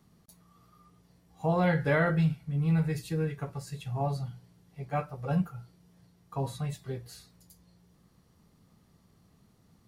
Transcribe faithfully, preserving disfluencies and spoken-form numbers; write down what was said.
Roller derby, menina vestida de capacete rosa, regata branca, calções pretos.